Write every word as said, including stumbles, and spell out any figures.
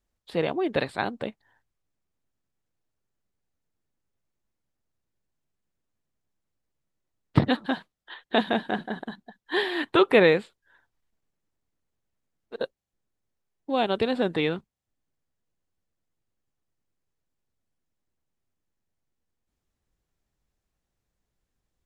Sería muy interesante. ¿Tú crees? Bueno, tiene sentido.